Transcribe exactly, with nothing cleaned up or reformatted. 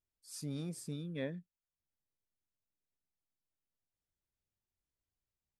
Sim, sim, é.